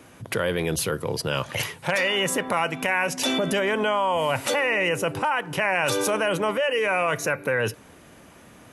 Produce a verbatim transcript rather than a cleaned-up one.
driving in circles now. Hey, it's a podcast. What do you know? Hey, it's a podcast. So there's no video, except there is.